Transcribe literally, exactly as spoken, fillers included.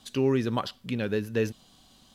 stories are much, you know, there's there's